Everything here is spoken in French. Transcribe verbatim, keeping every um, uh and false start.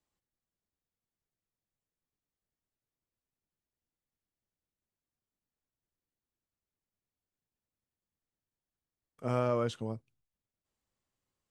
Ah ouais, je comprends.